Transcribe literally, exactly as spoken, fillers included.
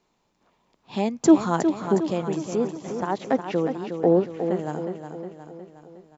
Hand to heart, who can resist such a jolly old fellow?